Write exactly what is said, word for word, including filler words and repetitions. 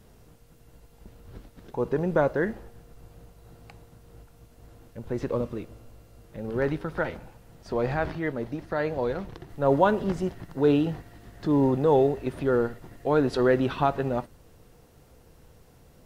Coat them in batter and place it on a plate. And we're ready for frying. So I have here my deep frying oil. Now, one easy way to know if your oil is already hot enough